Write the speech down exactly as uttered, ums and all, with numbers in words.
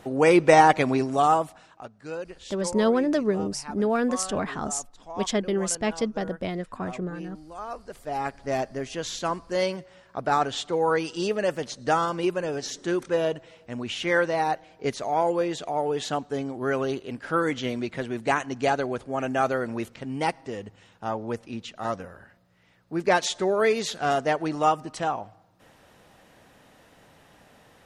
way back, and we love a good story. There was no one in the rooms, nor in the storehouse, which had been respected by the band of Quadramano. Uh, we love the fact that there's just something about a story, even if it's dumb, even if it's stupid, and we share that, it's always, always something really encouraging because we've gotten together with one another and we've connected uh, with each other. We've got stories uh, that we love to tell.